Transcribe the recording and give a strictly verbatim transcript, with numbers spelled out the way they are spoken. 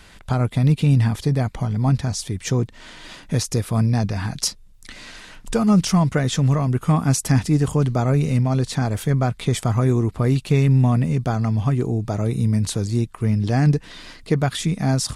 پراکنی که این هفته در پارلمان تصویب شد استعفا ندهد. دونالد ترامپ رئیس جمهور آمریکا از تهدید خود برای اعمال تعرفه بر کشورهای اروپایی که مانع برنامه‌های او برای ایمن‌سازی گرینلند که بخشی از